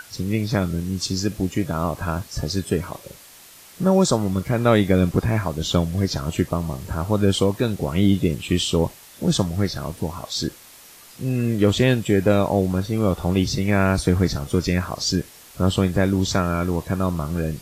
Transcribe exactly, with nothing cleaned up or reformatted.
情境下呢，你其实不去打扰他才是最好的。那为什么我们看到一个人不太好的时候，我们会想要去帮忙他，或者说更广义一点去说，为什么会想要做好事？嗯，有些人觉得哦，我们是因为有同理心啊，所以会想做这件好事。然后说你在路上啊，如果看到盲人，